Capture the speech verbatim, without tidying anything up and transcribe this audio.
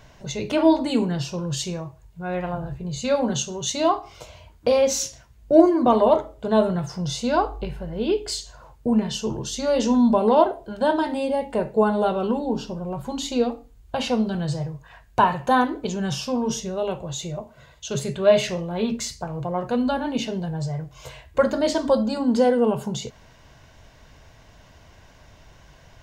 O sigui, què vol dir una solució? Anem a veure la definició. Una solució és un valor donada una funció, f de x. Una solució és un valor de manera que quan l'avaluo sobre la funció, això em dona zero. Per tant, és una solució de l'equació. Substitueixo la x per el valor que em donen i això em dona zero. Però també se'n pot dir un zero de la funció.